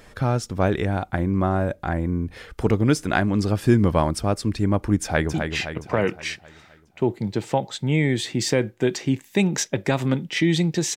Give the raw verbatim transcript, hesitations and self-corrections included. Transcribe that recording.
weil er einmal ein Protagonist in einem unserer Filme war, und zwar zum Thema Polizeigewalt. Talking to Fox News, he said that he thinks a government choosing to